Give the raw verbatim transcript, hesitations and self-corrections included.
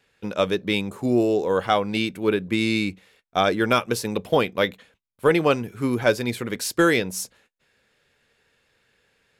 of it being cool or how neat would it be, uh, you're not missing the point. Like, for anyone who has any sort of experience